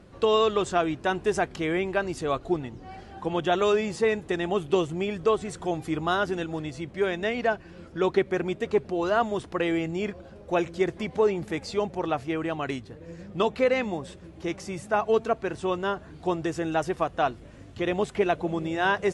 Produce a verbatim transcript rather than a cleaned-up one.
todos los habitantes a que vengan y se vacunen. Como ya lo dicen, tenemos dos mil dosis confirmadas en el municipio de Neira, lo que permite que podamos prevenir cualquier tipo de infección por la fiebre amarilla. No queremos que exista otra persona con desenlace fatal. Queremos que la comunidad